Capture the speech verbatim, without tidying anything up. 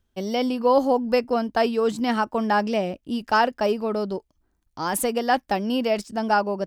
ಎಲ್ಲೆಲ್ಲಿಗೋ ಹೋಗ್ಬೇಕು ಅಂತ ಯೋಜ್ನೆ ಹಾಕೊಂಡಾಗ್ಲೇ ಈ ಕಾರ್ ಕೈಗೊಡೋದು, ಆಸೆಗೆಲ್ಲ ತಣ್ಣೀರ್ ಎರ್ಚ್‌ದಂಗಾಗೋಗತ್ತೆ.